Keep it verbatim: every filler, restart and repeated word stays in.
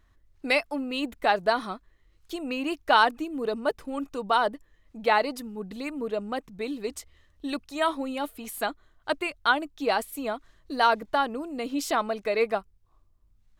ਮੈਂ ਉਮੀਦ ਕਰਦਾ ਹਾਂ ਕੀ ਮੇਰੀ ਕਾਰ ਦੀ ਮੁਰੰਮਤ ਹੋਣ ਤੋਂ ਬਾਅਦ ਗ਼ੈਰੇਜ ਮੁੱਢਲੇ ਮੁਰੰਮਤ ਬਿੱਲ ਵਿੱਚ ਲੁਕੀਆਂ ਹੋਈਆਂ ਫੀਸਾਂ ਅਤੇ ਅਣਕਿਆਸੀਆਂ ਲਾਗਤਾਂ ਨੂੰ ਨਹੀਂ ਸ਼ਾਮਲ ਕਰੇਗਾ।